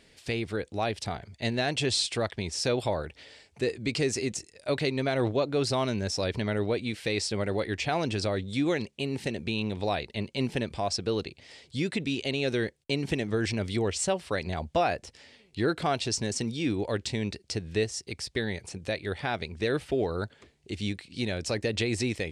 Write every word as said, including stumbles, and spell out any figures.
favorite lifetime. And that just struck me so hard that because it's okay, no matter what goes on in this life, no matter what you face, no matter what your challenges are, you are an infinite being of light, an infinite possibility. You could be any other infinite version of yourself right now, but your consciousness and you are tuned to this experience that you're having. Therefore, if you, you know, it's like that Jay-Z thing.